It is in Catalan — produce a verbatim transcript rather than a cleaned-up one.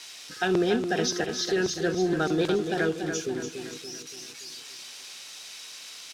principalment per estacions de bombament per al consum.